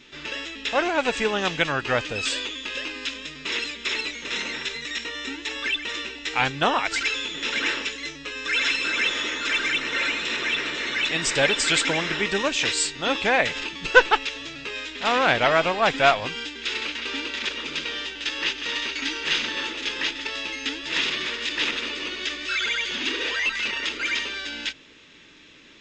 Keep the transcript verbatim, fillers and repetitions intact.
Why do I have a feeling I'm gonna regret this? I'm not. Instead, it's just going to be delicious. Okay. Alright, I rather like that one.